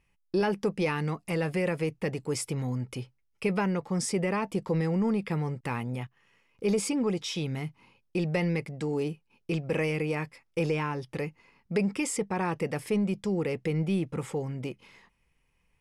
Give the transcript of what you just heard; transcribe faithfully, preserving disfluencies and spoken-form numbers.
L'altopiano è la vera vetta di questi monti, che vanno considerati come un'unica montagna, e le singole cime, il Ben Macdui, il Breriach e le altre, benché separate da fenditure e pendii profondi,